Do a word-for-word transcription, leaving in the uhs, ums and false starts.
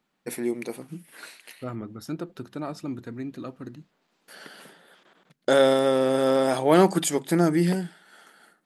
في اليوم ده، فاهم؟ فاهمك، بس انت بتقتنع اصلا بتمرينة الابر دي؟ أه هو انا ما كنتش بقتنع بيها،